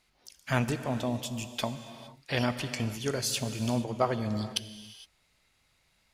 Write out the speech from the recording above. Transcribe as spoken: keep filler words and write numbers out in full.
Indépendante du temps, elle implique une violation du nombre baryonique.